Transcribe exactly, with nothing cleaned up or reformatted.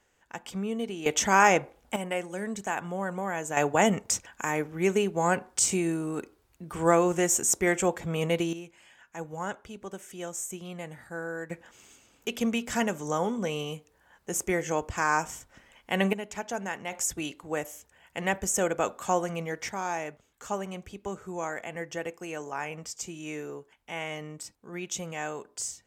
a community, a tribe. And I learned that more and more as I went. I really want to grow this spiritual community. I want people to feel seen and heard. It can be kind of lonely, the spiritual path. And I'm going to touch on that next week with an episode about calling in your tribe, calling in people who are energetically aligned to you, and reaching out